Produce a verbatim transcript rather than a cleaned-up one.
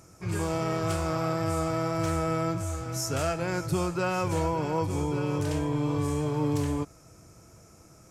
من سر تو دوا بود.